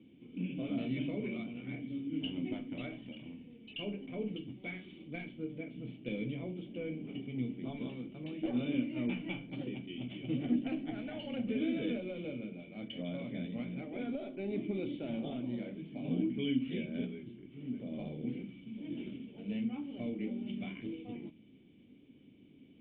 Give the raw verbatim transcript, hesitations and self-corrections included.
Uh, you hold it like that. On the back right. Hold it, hold the back. That's the that's the stern. You hold the stern between your fingers. I'm, I'm, I'm only. No, no, I want to do this. No, no, no, no, no. Okay, right, okay. Right, that way. Yeah, look, then you pull a sail on. You go fold. Blue key to this. Fold. And then fold it back.